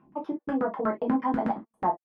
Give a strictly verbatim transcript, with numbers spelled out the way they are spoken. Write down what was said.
Actively report income events.